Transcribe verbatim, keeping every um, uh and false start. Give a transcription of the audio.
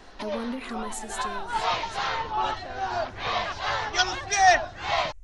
I wonder how my sister is.